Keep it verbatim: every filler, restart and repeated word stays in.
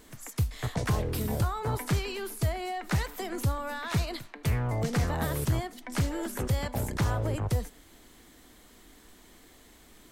I can almost hear you say everything's alright. Whenever I slip two steps, I wait the